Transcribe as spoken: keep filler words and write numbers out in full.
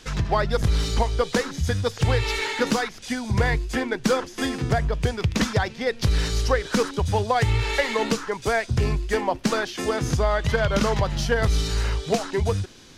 Why you pump the bass, hit the switch? Cause Ice Cube, Mac ten, and Dub C's back up in this B I itch. Straight hooker for life, ain't no looking back. Ink in my flesh, West Side tatted on my chest. Walking with the